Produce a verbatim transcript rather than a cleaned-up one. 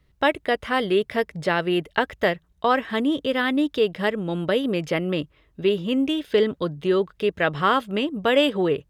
पटकथा लेखक जावेद अख्तर और हनी ईरानी के घर मुंबई में जन्मे, वे हिंदी फिल्म उद्योग के प्रभाव में बड़े हुए।